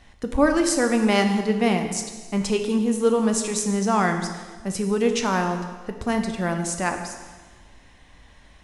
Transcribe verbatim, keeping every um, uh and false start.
The portly serving man had advanced, and taking his little mistress in his arms, as he would a child, had planted her on the steps.